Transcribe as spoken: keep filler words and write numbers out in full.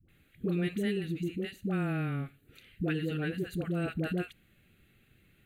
comencen les visites per, per les jornades d'esport adaptat